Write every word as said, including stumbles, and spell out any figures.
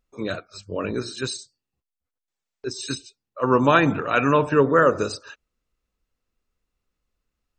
looking at this morning is just, it's just a reminder. I don't know if you're aware of this.